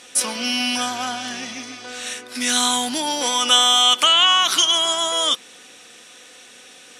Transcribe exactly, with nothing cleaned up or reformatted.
总爱描摹那大河。